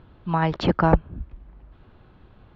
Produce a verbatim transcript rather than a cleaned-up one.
мальчика